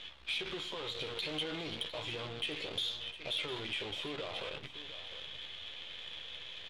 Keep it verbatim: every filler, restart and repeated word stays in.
She prefers the tender meat of young chickens as her ritual food offering.